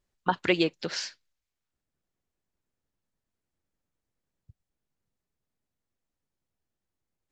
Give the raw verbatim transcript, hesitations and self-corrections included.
más proyectos.